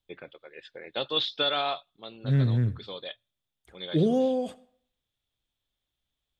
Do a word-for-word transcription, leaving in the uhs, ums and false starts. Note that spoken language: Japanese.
デカとかですかね。だとしたら、真ん中のうんうん。服装でお願いします。おー、